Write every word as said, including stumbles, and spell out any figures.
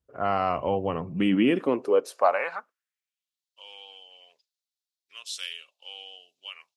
uh, o bueno, vivir con tu expareja, o no sé, o bueno,